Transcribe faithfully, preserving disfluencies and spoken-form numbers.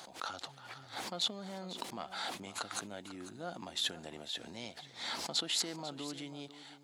のかとか、まあ、その辺、まあ、明確な理由が、まあ、必要になりますよね。まあ、そして、まあ、同時に